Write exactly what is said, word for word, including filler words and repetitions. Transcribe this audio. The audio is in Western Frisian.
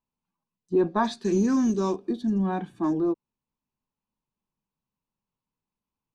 Hja barstte hielendal útinoar fan lilk.